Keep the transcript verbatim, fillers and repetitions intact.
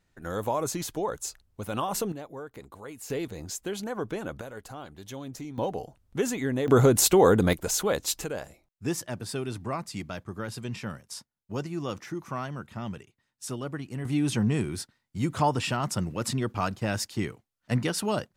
Partner of Odyssey Sports. With an awesome network and great savings, there's never been a better time to join T-Mobile. Visit your neighborhood store to make the switch today. This episode is brought to you by Progressive Insurance. Whether you love true crime or comedy, celebrity interviews or news, you call the shots on what's in your podcast queue. And guess what?